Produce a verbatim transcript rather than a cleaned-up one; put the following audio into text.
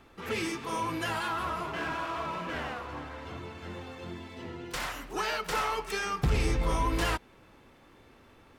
People now, now, now. We're broken people now.